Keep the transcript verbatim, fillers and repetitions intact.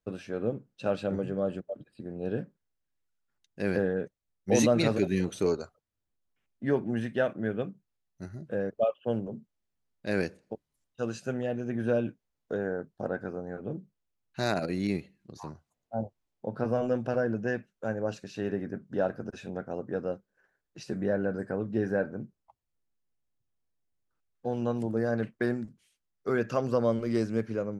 çalışıyordum. Hı Çarşamba, hı. cuma, cumartesi günleri. Evet. Ee, Müzik Oradan mi kazan. yapıyordun yoksa orada? Yok, müzik yapmıyordum. Hı hı. Ee, garsondum. Evet. O- Çalıştığım yerde de güzel e, para kazanıyordum. Ha, iyi o zaman. Yani o kazandığım parayla da hep hani başka şehire gidip bir arkadaşımla kalıp ya da işte bir yerlerde kalıp gezerdim. Ondan dolayı yani benim öyle tam zamanlı gezme planım